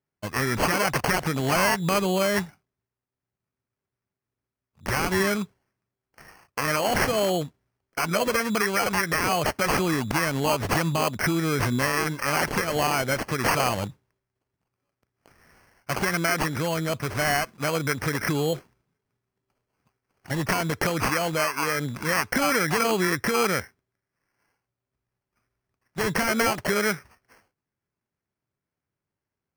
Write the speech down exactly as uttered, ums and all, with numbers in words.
Uh, shout out to Captain Lag, by the way. Got in. And also, I know that everybody around here now, especially again, loves Jim Bob Cooter as a name, and I can't lie, that's pretty solid. I can't imagine growing up with that. That would have been pretty cool. Anytime the coach yelled at you and, yeah, Cooter, get over here, Cooter. Get a timeout, Cooter.